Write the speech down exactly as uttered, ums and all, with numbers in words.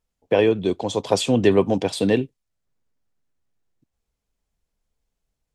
Période de concentration, développement personnel.